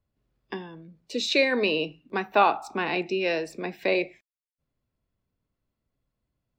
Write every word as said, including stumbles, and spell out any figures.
um, to share me, my thoughts, my ideas, my faith.